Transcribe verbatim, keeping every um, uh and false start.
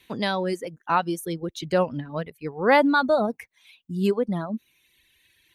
know is obviously what you don't know. And if you read my book, you would know